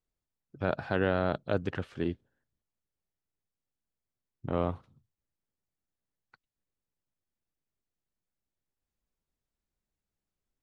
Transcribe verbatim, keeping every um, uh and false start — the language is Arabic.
لا، حاجة قادرة في الايد. اه.